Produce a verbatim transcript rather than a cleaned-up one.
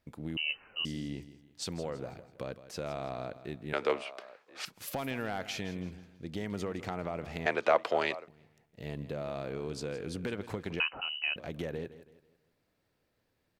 we see some more of that. But, uh, it, you know, those f- fun interaction. The game was already kind of out of hand at that point, and uh, it was a it was a bit of a quick adjustment. I get it.